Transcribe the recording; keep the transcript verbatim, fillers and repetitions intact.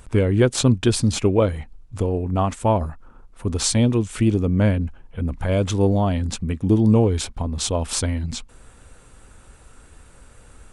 They are yet some distance away, though not far, for the sandaled feet of the men and the pads of the lions make little noise upon the soft sands.